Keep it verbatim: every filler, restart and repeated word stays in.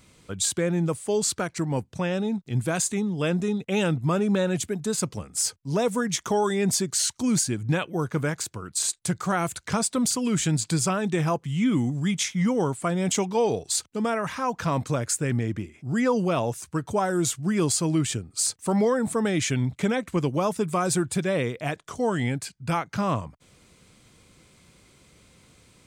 spanning the full spectrum of planning, investing, lending, and money management disciplines. Leverage Corient's exclusive network of experts to craft custom solutions designed to help you reach your financial goals, no matter how complex they may be. Real wealth requires real solutions. For more information, connect with a wealth advisor today at corient dot com.